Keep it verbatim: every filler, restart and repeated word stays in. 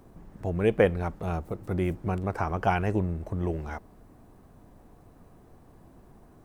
ผมไม่ได้เป็นครับอพอดีมันมาถามอาการให้คุณคุณลุงครับ